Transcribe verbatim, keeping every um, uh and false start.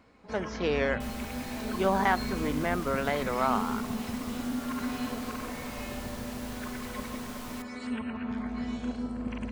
Happens here, you'll have to remember later on.